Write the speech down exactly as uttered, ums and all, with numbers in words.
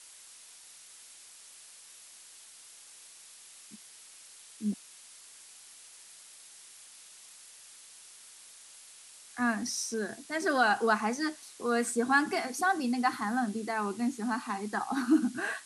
嗯。嗯，是，但是我我还是我喜欢更相比那个寒冷地带，我更喜欢海岛。